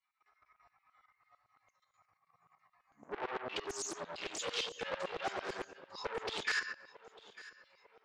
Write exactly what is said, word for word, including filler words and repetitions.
тридцать пятый ранг, Хортик.